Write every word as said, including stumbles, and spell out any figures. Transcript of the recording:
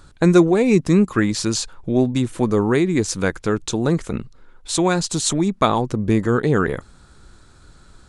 and the way it increases will be for the radius vector to lengthen, so as to sweep out a bigger area.